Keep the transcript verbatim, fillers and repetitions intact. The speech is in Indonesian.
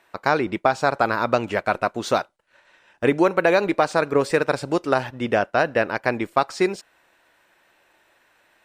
kali di Pasar Tanah Abang, Jakarta Pusat. Ribuan pedagang di pasar grosir tersebutlah didata dan akan divaksin